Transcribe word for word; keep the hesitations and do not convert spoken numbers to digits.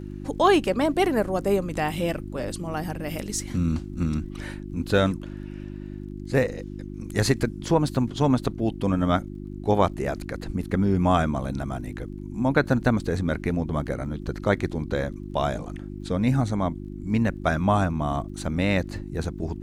oikein, meidän perinneruoat ei ole mitään herkkuja, jos me ollaan ihan rehellisiä. Mm, mm. Se on, se, ja sitten Suomesta, Suomesta puuttunut nämä kovat jätkät, mitkä myy maailmalle nämä. Niin kuin, mä oon käyttänyt tämmöistä esimerkkiä muutaman kerran nyt, että kaikki tuntee Paelan. Se on ihan sama, minne päin maailmaa sä meet ja sä puhut